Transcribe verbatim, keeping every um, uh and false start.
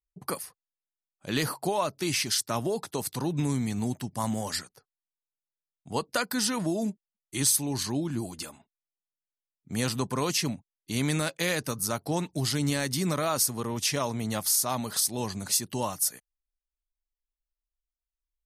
поступков, легко отыщешь того, кто в трудную минуту поможет. Вот так и живу и служу людям. Между прочим, именно этот закон уже не один раз выручал меня в самых сложных ситуациях.